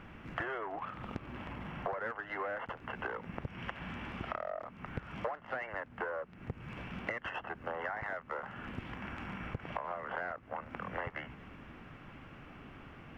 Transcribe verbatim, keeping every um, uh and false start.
do whatever you asked him to do. Uh, one thing that uh, interested me, I have, uh, well, I was out one, maybe